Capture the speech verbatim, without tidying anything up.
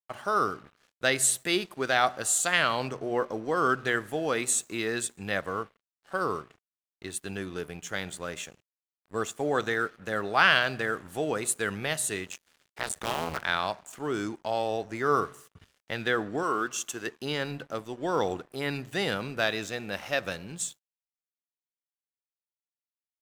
heard. They speak without a sound or a word. Their voice is never heard, is the New Living Translation. Verse four, their, their line, their voice, their message has gone out through all the earth, and their words to the end of the world. In them, that is in the heavens,